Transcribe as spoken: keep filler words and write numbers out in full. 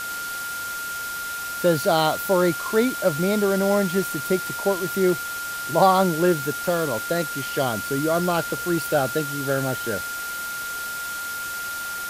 It says, uh, for a crate of mandarin oranges to take to court with you, long live the turtle. Thank you, Sean. So you unlocked the freestyle. Thank you very much, sir.